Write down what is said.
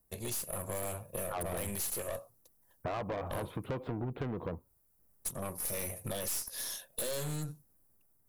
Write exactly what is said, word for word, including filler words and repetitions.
eigentlich, aber ja, aber war eigentlich geraten. Ja, aber ja. Hast du trotzdem gut hinbekommen. Okay, nice. Ähm,